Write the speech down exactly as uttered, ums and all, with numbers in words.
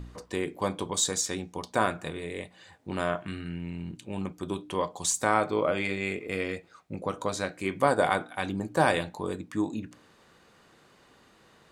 quanto possa essere importante avere una, um, un prodotto accostato, avere eh, un qualcosa che vada a alimentare ancora di più il